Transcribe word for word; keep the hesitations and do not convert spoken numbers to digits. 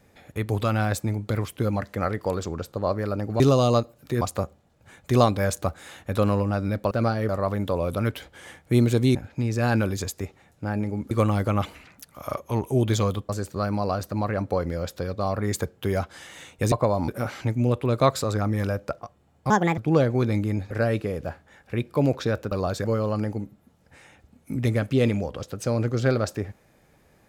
ei puhuta enää edes niin kuin perustyömarkkinarikollisuudesta, vaan vielä niin kuin sillä lailla tilanteesta, että on ollut näitä Nepal, tämä ei ole ravintoloita nyt viimeisen viikon niin säännöllisesti näin niin kuin viikon aikana on uutisoitu asista tai malaisista marjanpoimijoista, jota on riistetty. Ja, ja vakavammin, niin mulle tulee kaksi asiaa mieleen, että näitä tulee kuitenkin räikeitä rikkomuksia, että tällaisia voi olla niin kuin mitenkään pienimuotoista. Että se on niin kuin selvästi